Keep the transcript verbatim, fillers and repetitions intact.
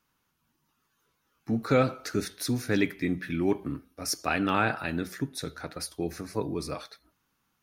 Booker trifft zufällig den Piloten, was beinahe eine Flugzeugkatastrophe verursacht.